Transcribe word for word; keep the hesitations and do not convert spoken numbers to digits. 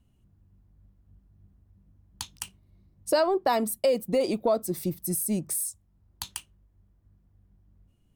seven times eight dey equal to fifty-six.